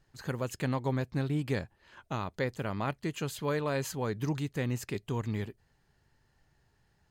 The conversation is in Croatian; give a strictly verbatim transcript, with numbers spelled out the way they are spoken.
Hrvatske nogometne lige, a Petra Martić osvojila je svoj drugi teniski turnir.